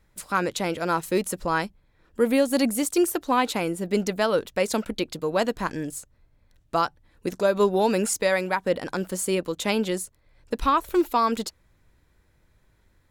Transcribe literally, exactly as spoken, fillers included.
Climate change on our food supply reveals that existing supply chains have been developed based on predictable weather patterns. But, with global warming sparing rapid and unforeseeable changes, the path from farm to